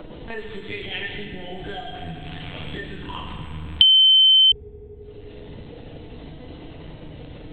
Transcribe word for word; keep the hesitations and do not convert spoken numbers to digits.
This actually woke up. This is awesome.